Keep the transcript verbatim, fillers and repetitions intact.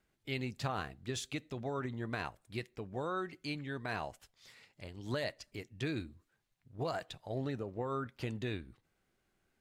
anytime. Just get the word in your mouth. Get the word in your mouth and let it do what only the word can do.